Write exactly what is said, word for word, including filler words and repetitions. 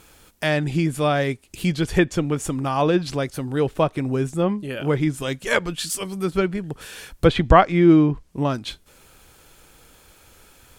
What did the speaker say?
And he's like, he just hits him with some knowledge, like some real fucking wisdom. Yeah. Where he's like, yeah, but she slept with this many people. But she brought you lunch.